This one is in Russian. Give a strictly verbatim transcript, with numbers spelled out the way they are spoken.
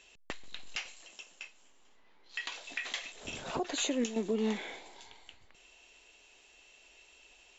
фото чернобыля.